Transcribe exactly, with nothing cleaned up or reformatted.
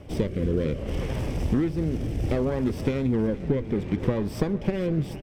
second away. The reason I wanted to stand here real quick is because sometimes